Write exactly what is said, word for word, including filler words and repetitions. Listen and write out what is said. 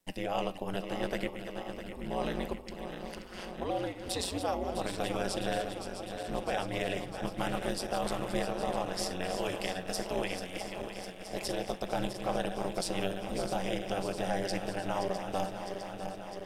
heti alkuun, että jotenkin, mulla oli niinku, mulla oli siis hyvä huumorintaju ja silleen nopea mieli, mutta mä en oikein sitä osannut viedä lavalle silleen oikein, että se toimii. Et silleen totta kai niinku kaveriporukassa jotain heittoja voi tehdä ja sitten ne naurattaa.